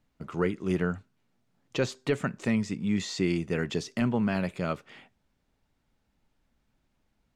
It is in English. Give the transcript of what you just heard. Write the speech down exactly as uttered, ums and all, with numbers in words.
a great leader, just different things that you see that are just emblematic of